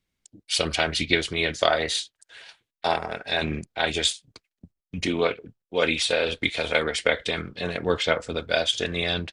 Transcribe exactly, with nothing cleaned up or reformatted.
Sometimes he gives me advice, uh, and I just do what what he says because I respect him, and it works out for the best in the end.